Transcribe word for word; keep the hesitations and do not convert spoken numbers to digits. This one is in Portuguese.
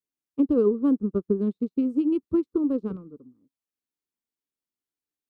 Então eu levanto-me para fazer um xixizinho e depois tumba, já não durmo mais.